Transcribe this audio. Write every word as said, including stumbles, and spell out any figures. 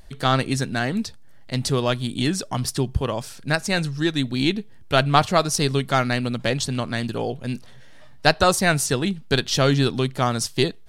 Garner isn't named until like he is, I'm still put off. And that sounds really weird, but I'd much rather see Luke Garner named on the bench than not named at all. And that does sound silly, but it shows you that Luke Garner's fit.